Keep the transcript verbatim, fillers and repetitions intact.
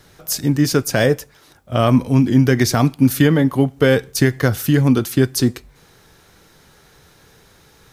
In dieser Zeit ähm, und in der gesamten Firmengruppe circa vierhundertvierzig